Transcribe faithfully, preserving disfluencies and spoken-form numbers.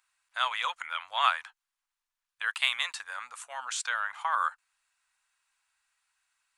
Now he opened them wide. There came into them the former staring horror.